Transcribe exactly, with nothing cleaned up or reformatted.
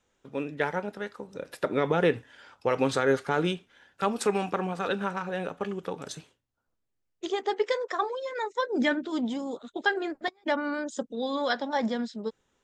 Walaupun jarang tapi aku nggak- tetap ngabarin. Walaupun sehari sekali, kamu selalu mempermasalahin hal-hal yang nggak perlu, tau gak sih? Iya, tapi kan kamu yang nelfon jam tujuh. Aku kan mintanya jam sepuluh atau enggak jam sebelas.